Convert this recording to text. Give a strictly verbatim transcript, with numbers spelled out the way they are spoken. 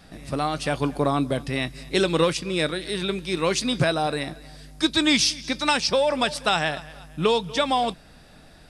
फलां शेखुल कुरान बैठे हैं, इल्म रोशनी है, इल्म की रोशनी फैला रहे हैं, कितनी कितना शोर मचता है, लोग जमा